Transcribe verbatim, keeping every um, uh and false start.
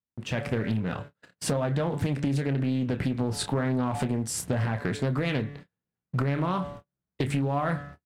check their email. So I don't think these are going to be the people squaring off against the hackers. Now, granted, Grandma, if you are,